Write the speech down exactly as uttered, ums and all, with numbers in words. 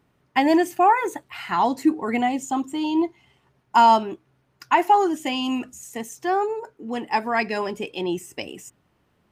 And then as far as how to organize something, um, I follow the same system whenever I go into any space.